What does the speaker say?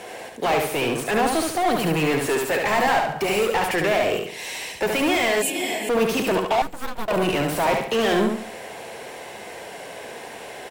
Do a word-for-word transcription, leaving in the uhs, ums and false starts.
life things, and also small inconveniences that add up day after day. The thing is, when we keep them all on the inside and